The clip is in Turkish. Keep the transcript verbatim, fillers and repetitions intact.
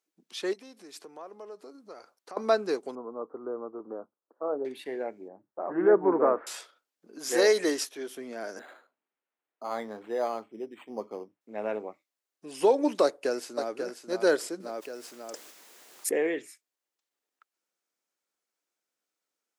Şeydeydi işte, Marmara'da da. Tam ben de konumunu hatırlayamadım ya. Öyle bir şeylerdi ya. Tamam, Lüleburgaz. Z ile istiyorsun yani. Aynen. Z harfiyle düşün bakalım. Neler var. Zonguldak gelsin Bak abi. Gelsin ne abi. dersin? Ne gelsin abi. Severiz.